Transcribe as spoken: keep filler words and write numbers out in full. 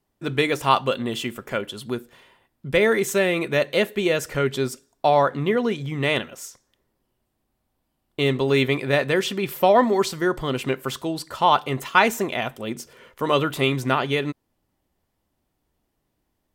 the biggest hot button issue for coaches, with Barry saying that F B S coaches are nearly unanimous in believing that there should be far more severe punishment for schools caught enticing athletes from other teams not yet in